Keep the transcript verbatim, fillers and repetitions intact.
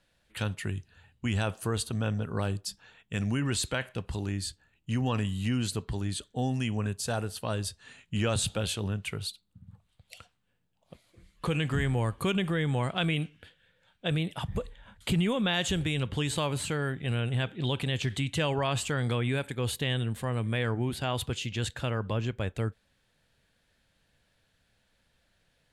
country. We have First Amendment rights, and we respect the police. You want to use the police only when it satisfies your special interest. Couldn't agree more. Couldn't agree more. I mean, I mean, can you imagine being a police officer, you know, and have, looking at your detail roster and go, you have to go stand in front of Mayor Wu's house, but she just cut our budget by thirty.